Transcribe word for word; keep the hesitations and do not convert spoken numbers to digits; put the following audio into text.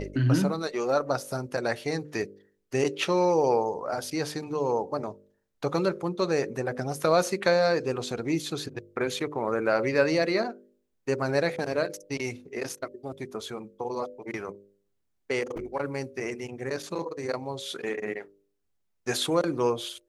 Ujú. empezaron a ayudar bastante a la gente. De hecho, así haciendo, bueno, tocando el punto de, de la canasta básica, de los servicios y del precio como de la vida diaria, de manera general, sí, es la misma situación, todo ha subido. Pero igualmente el ingreso, digamos, eh, de sueldos